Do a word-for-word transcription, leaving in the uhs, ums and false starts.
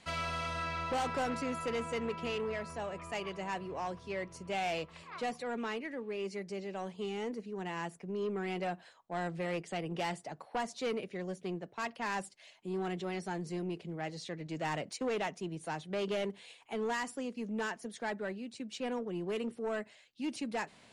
Welcome to Citizen McCain. We are so excited to have you all here today. Just a reminder to raise your digital hand if you want to ask me, Miranda, or our very exciting guest a question. If you're listening to the podcast and you want to join us on Zoom, you can register to do that at two a dot t v slash Megan. And lastly, if you've not subscribed to our YouTube channel, what are you waiting for? youtube dot